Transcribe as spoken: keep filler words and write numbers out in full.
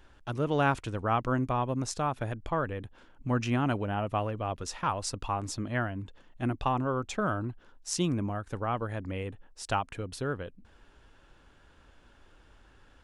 A little after the robber and Baba Mustapha had parted, Morgiana went out of Ali Baba's house upon some errand, and upon her return, seeing the mark the robber had made, stopped to observe it.